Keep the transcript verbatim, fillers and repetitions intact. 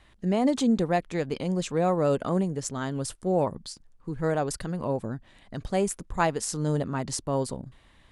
The managing director of the English Railroad owning this line was Forbes, who heard I was coming over, and placed the private saloon at my disposal.